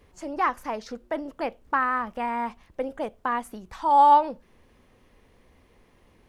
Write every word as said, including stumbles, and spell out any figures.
ฉันอยากใส่ชุดเป็นเกล็ดปลาแกเป็นเกล็ดปลาสีทอง